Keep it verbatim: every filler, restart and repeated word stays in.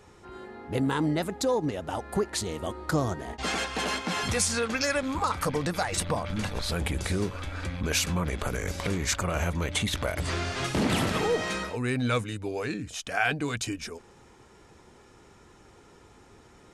My mum never told me about quicksave on corner. This is a really remarkable device, Bond. Well, thank you, Q. Miss Moneypenny, please could I have my teeth back? Oh, you're in, lovely boy. Stand to attention.